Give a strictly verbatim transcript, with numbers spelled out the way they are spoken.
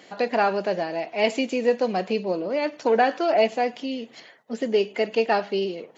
पे खराब होता जा रहा है। ऐसी चीजें तो मत ही बोलो यार, थोड़ा तो ऐसा कि उसे देख करके काफी